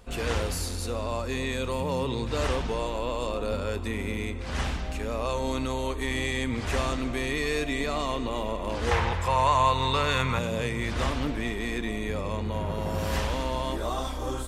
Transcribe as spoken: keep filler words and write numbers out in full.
كس زائر الدربار أدي كون إمكان بريانا والقال ميدان بريانا